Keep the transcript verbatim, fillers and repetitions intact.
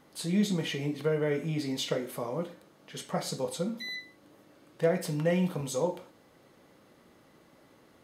To use the machine, it's very, very easy and straightforward. Just press the button, the item name comes up,